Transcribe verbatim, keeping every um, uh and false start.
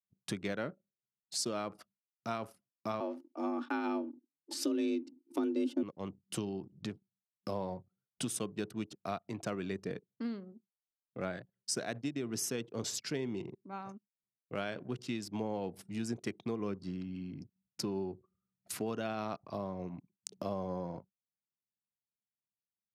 together. So I've I've I've uh, have solid foundation on two the uh, two subjects which are interrelated. Mm. Right. So I did a research on streaming. Wow. Right, which is more of using technology to further um uh